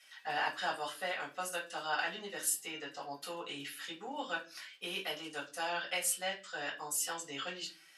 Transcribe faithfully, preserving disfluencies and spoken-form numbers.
euh, après avoir fait un postdoctorat à l'Université de Toronto et Fribourg, et elle est docteure ès lettres en sciences des religions